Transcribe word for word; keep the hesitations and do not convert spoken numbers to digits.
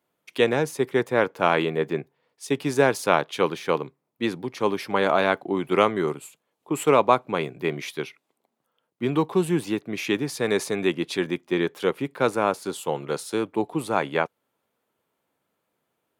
Genel sekreter tayin edin. Sekizer saat çalışalım. Biz bu çalışmaya ayak uyduramıyoruz. Kusura bakmayın demiştir. bin dokuz yüz yetmiş yedi senesinde geçirdikleri trafik kazası sonrası dokuz ay yattı.